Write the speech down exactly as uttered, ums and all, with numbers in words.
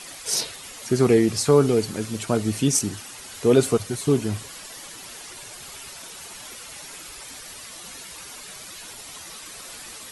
Es que sobrevivir solo es, es mucho más difícil. Todo el esfuerzo es suyo.